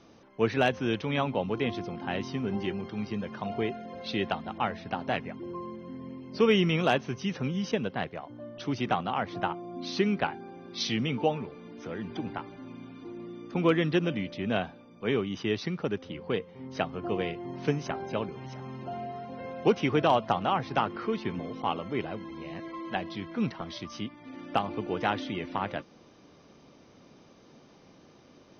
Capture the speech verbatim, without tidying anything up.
我是来自中央广播电视总台新闻节目中心的康辉，是党的二十大代表。作为一名来自基层一线的代表，出席党的二十大，深感使命光荣，责任重大。通过认真的履职呢，我有一些深刻的体会，想和各位分享交流一下。我体会到党的二十大科学谋划了未来五年乃至更长时期党和国家事业发展